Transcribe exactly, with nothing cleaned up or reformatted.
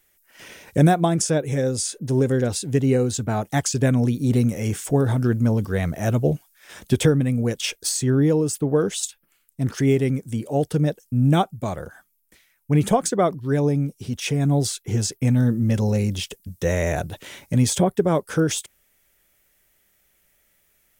And that mindset has delivered us videos about accidentally eating a four hundred milligram edible, determining which cereal is the worst, and creating the ultimate nut butter. When he talks about grilling, he channels his inner middle-aged dad. And he's talked about cursed